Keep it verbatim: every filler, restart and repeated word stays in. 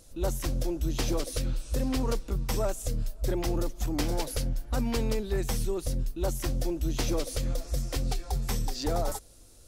Lasă fundul jos, tremură pe bas, tremură frumos. Ai mâinile sus, lasă fundul jos, jos.